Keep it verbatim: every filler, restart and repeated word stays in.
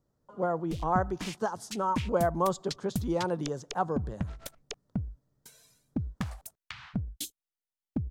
where we are, because that's not where most of Christianity has ever been.